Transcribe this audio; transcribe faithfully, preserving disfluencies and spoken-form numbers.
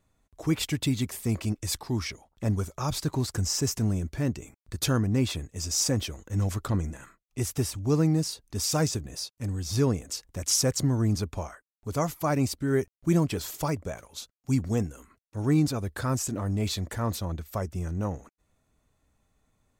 Quick strategic thinking is crucial, and with obstacles consistently impending, determination is essential in overcoming them. It's this willingness, decisiveness, and resilience that sets Marines apart. With our fighting spirit, we don't just fight battles, we win them. Marines are the constant our nation counts on to fight the unknown.